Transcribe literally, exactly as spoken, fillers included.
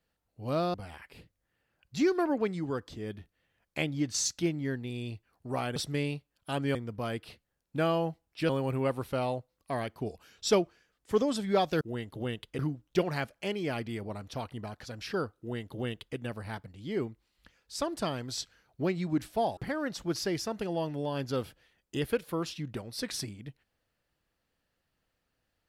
Well, back. Do you remember when you were a kid and you'd skin your knee right as me? I'm the only the bike. No, just the only one who ever fell. All right, cool. So for those of you out there, wink, wink, and who don't have any idea what I'm talking about, because I'm sure, wink, wink, it never happened to you. Sometimes when you would fall, parents would say something along the lines of, if at first you don't succeed,